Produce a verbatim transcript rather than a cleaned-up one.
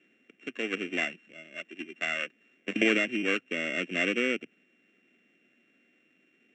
took over his life uh, after he retired. Before that, he worked uh, as an editor at the